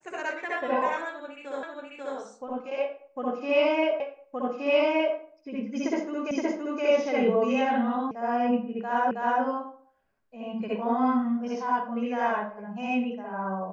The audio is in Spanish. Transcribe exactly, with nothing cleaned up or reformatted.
Programas bonitos, bonitos. ¿Por qué, por qué, por qué dices tú, dices tú que es el gobierno que está implicado en que con esa comida transgénica o,